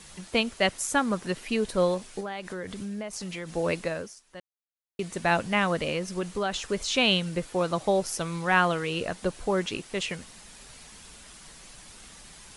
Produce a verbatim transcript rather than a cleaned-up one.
think that some of the futile, laggard messenger boy ghosts that reads about nowadays would blush with shame before the wholesome raillery of the porgy fisherman.